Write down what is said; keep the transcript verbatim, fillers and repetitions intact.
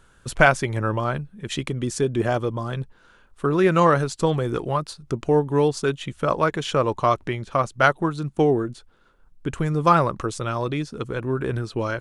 was passing in her mind, if she can be said to have a mind, for Leonora has told me that once the poor girl said she felt like a shuttlecock being tossed backwards and forwards between the violent personalities of Edward and his wife.